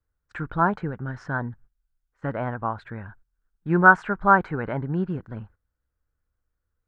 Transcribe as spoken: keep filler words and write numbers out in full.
"To reply to it, my son," said Anne of Austria. "You must reply to it, and immediately."